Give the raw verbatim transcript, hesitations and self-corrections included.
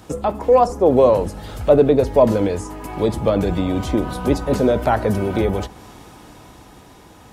across the world. But the biggest problem is, which bundle do you choose? Which internet package will be able to